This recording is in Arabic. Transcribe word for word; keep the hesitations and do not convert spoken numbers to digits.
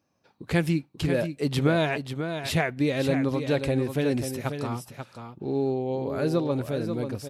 وكان في كذا إجماع إجماع شعبي على أن الرجال كان فعلا يستحقها، وعز الله نفعل ما قصر.